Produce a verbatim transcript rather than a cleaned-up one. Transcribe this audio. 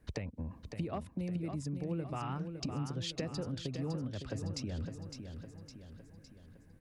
Denken. Wie oft nehmen wir die Symbole wahr, die unsere Städte und Regionen repräsentieren?